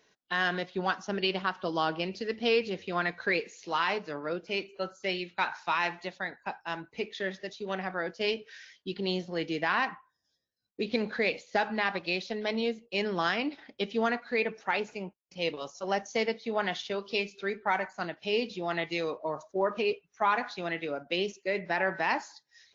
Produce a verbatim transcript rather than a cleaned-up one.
Um, if you want somebody to have to log into the page, if you want to create slides or rotates, let's say you've got five different um, pictures that you want to have rotate, you can easily do that. We can create sub-navigation menus inline if you want to create a pricing table. So let's say that you want to showcase three products on a page, you want to do, or four products, you want to do a base, good, better, best.